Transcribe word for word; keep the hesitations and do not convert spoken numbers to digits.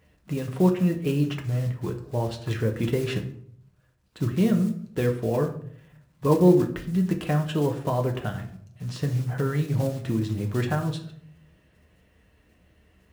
the unfortunate aged man who had lost his reputation. To him, therefore, Bobo repeated the counsel of Father Time and sent him hurrying home to his neighbors' houses.